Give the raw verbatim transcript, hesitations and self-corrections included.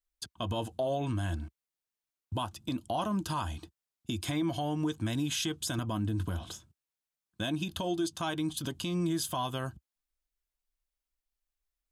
above all men. But in autumn tide he came home with many ships and abundant wealth. Then he told his tidings to the king his father,